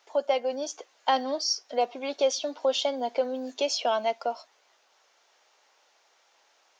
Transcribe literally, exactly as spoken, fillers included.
Protagoniste annonce la publication prochaine d'un communiqué sur un accord.